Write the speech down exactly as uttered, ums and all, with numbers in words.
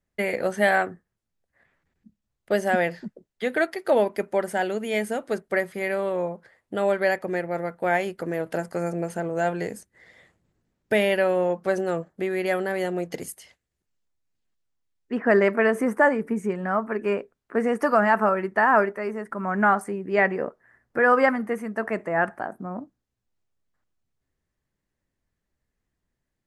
Eh, o sea, pues a ver, yo creo que como que por salud y eso, pues prefiero no volver a comer barbacoa y comer otras cosas más saludables. Pero pues no, viviría una vida muy triste. Híjole, pero sí está difícil, ¿no? Porque pues si es tu comida favorita, ahorita dices como, no, sí, diario. Pero obviamente siento que te hartas, ¿no?